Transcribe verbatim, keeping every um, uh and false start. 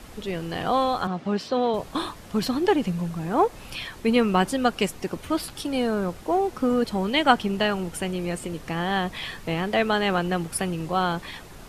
중이었나요? 아 벌써 벌써 한 달이 된 건가요? 왜냐면 마지막 게스트가 프로스키네어였고 그 전에가 김다영 목사님이었으니까 네, 한 달 만에 만난 목사님과